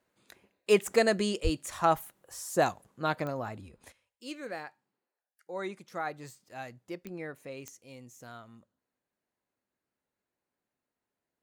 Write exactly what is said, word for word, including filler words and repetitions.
it's going to be a tough sell. Not going to lie to you. Either that, or you could try just uh, dipping your face in some